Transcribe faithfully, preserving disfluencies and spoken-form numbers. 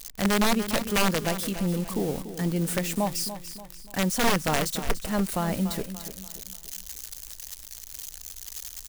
and they may be kept longer by keeping them cool and in fresh moss, and some advise to put camphire into it.